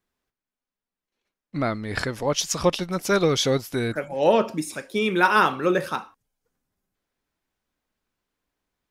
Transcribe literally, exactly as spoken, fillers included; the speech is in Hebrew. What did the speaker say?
מה, מחברות שצריכות להתנצל או שעוד... חברות, משחקים, לעם, לא לך.